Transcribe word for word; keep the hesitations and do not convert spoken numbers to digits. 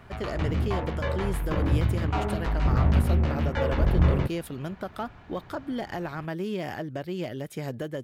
الأمريكية بتقليص دوريتها المشتركة مع قطر بعد الضربات التركية في المنطقة، وقبل العملية البرية التي هددت